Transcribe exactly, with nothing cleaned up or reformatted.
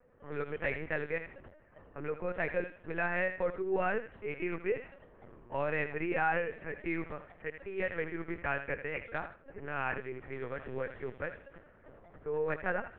हम लोग साइकिल चल गए, हम लोग को साइकिल मिला है for two hours eighty rupees, और एवरी आवर थर्टी थर्टी या ट्वेंटी रुपीज़ चार्ज करते हैं एक्स्ट्रा, इतना आर इंक्रीज होगा टू आवर्स के ऊपर। तो अच्छा था।